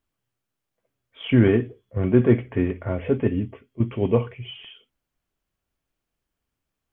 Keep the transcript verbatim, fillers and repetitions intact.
Suez ont détecté un satellite autour d'Orcus.